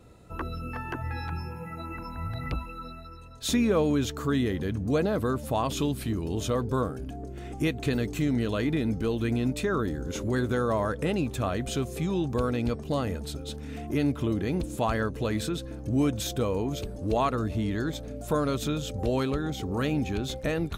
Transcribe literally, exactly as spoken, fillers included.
C O is created whenever fossil fuels are burned. It can accumulate in building interiors where there are any types of fuel-burning appliances, including fireplaces, wood stoves, water heaters, furnaces, boilers, ranges, and